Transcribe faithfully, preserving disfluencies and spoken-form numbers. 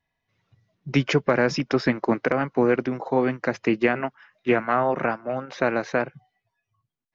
Dicho parásito se encontraba en poder de un joven castellano llamado Ramón Salazar.